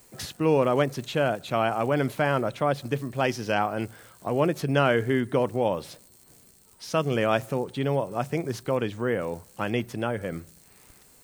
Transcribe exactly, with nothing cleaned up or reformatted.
explored, I went to church, I, I went and found, I tried some different places out, and I wanted to know who God was. Suddenly I thought, do you know what, I think this God is real. I need to know him.